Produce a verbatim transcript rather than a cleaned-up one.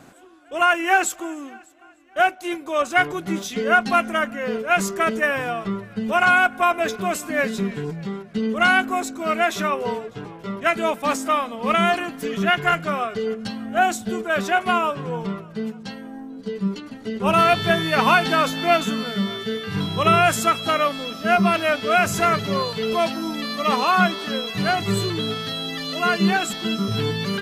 Ora Iescu, e Tingos, e Cutici, e Patraghe, e Scatea, ora e Pamestosteci, ora e Coscor, e Șavo, e de Ofastano, ora e Râțiș, e Cacar, e Stuveș, e Mauro, ora e Pelie, Haidea, Spezume, ora e Sactaramuș, e Valego, e Saco, Cobu, ora Haide, e Tsu, ora Iescu,